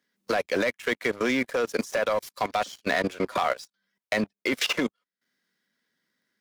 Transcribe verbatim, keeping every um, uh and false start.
like electric vehicles instead of combustion engine cars. And if you